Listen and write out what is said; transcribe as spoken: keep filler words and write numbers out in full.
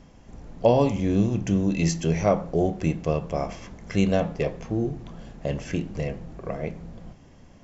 all you do is to help old people bath clean up their poo and feed them right